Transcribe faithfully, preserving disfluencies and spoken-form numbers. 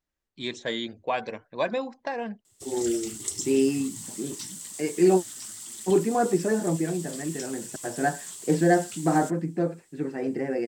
y el Saiyajin cuatro. Igual me gustaron. Uh, sí, eh, los últimos episodios rompieron internet literalmente. O sea, eso era, eso era bajar por TikTok, Super Saiyan tres,